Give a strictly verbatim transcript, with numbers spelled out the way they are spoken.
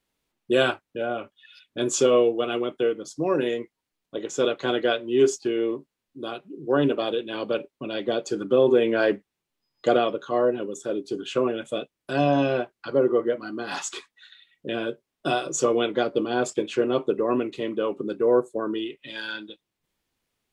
Yeah, yeah. And so when I went there this morning, like I said, I've kind of gotten used to not worrying about it now. But when I got to the building, I got out of the car and I was headed to the showing. And I thought, uh, I better go get my mask. And uh, so I went and got the mask, and sure enough, the doorman came to open the door for me. And